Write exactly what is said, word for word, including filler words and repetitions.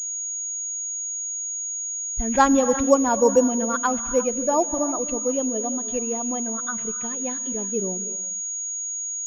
Tanzania gũtuona thũmbĩ mwena wa Australia thutha wa gũkorwo na ũtongoria mwega makĩria mwena wa Afrika ya irathĩro.